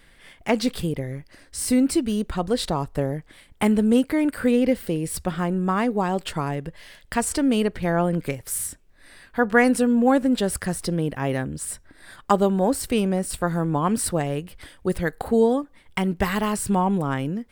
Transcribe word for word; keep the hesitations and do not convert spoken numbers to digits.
educator, soon-to-be published author, and the maker and creative face behind My Wild Tribe, custom-made apparel and gifts. Her brands are more than just custom-made items. Although most famous for her mom swag with her cool and badass mom line,